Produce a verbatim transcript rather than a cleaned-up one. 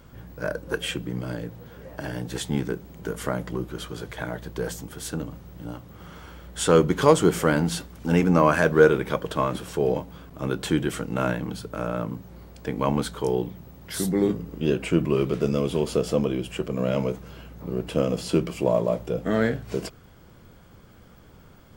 that, that should be made, and just knew that, that Frank Lucas was a character destined for cinema, you know. So because we're friends, and even though I had read it a couple of times before under two different names, um, I think one was called True Blue. Yeah, True Blue, but then there was also somebody who was tripping around with The Return of Superfly, like the... Oh, yeah? The